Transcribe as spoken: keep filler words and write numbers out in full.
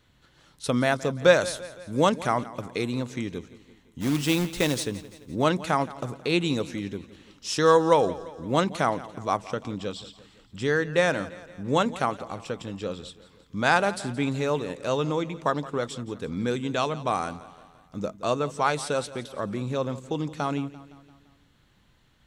Samantha Best, one count of aiding a fugitive. Eugene Tennyson, one count of aiding a fugitive. Cheryl Rowe, one count of obstructing justice. Jared Danner, one count of obstruction of justice. Maddox is being held in Illinois Department of Corrections with a million dollar bond, and the other five suspects are being held in Fulton County